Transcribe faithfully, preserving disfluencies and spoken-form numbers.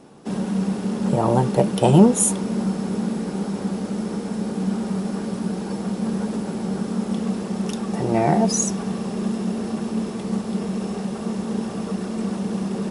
The Olympic Games. The nurse.